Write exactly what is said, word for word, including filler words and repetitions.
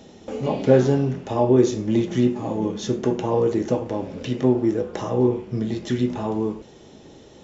not present power is military power superpower they talk about people with the power military power